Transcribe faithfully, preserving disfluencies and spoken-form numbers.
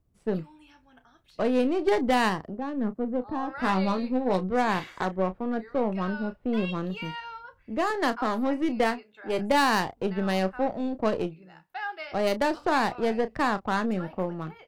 Sim. Oye ni jeda Ghana koze ka ka wan ho wo bra abrofo no to wan ho fi wan ho. Ghana kan ho zida yeda edwumayefo nko edu. Oye da so a ye ze ka kwa me nkroma.